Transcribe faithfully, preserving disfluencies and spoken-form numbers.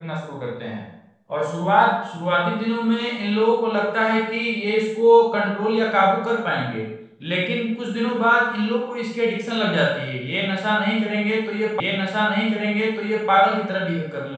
पीना शुरू करते हैं। और शुरुआत शुरुआती दिनों में इन लोगों को लगता है कि ये इसको कंट्रोल या काबू कर पाएंगे, लेकिन कुछ दिनों बाद इन लोगों को इसकी एडिक्शन लग जाती है। ये नशा नहीं करेंगे तो ये ये नशा नहीं करेंगे तो ये पागल की तरह बिहेव करने